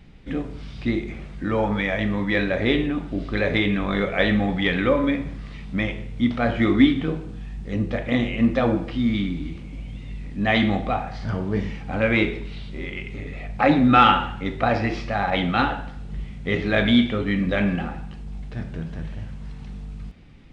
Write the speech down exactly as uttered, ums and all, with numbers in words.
Che l'uomo aimò bien l'ajeno o che l'ajeno aimò bien l'uomo, mais il pas giovito en tant qui n'aimò pas. Ah oui. Alors, eh, aimar et pas estar aimat és la vita d'un dannat.